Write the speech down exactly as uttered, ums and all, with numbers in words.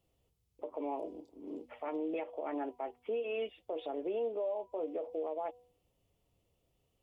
pues como familias juegan al parchís, pues al bingo, pues yo jugaba